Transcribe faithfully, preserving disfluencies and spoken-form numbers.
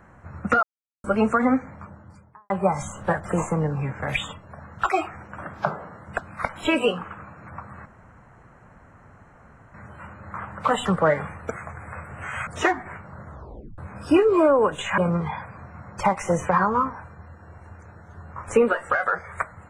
So, looking for him? Uh, yes, but please send him here first. Okay. Cheesy. Question for you. Sure. You knew in Texas for how long? Seems like forever.